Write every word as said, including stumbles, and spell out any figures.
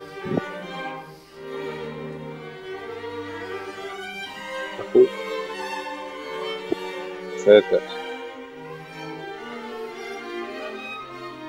أخوك ساتر.